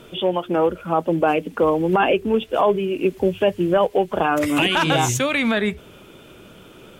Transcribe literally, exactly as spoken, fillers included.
zondag nodig gehad om bij te komen. Maar ik moest al die confetti wel opruimen. Ai, ja. Sorry Marie.